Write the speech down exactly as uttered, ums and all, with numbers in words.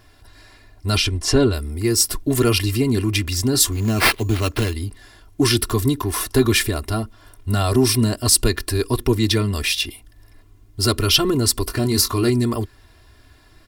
Naszym celem jest uwrażliwienie ludzi biznesu i nas, obywateli, użytkowników tego świata, na różne aspekty odpowiedzialności. Zapraszamy na spotkanie z kolejnym autorem.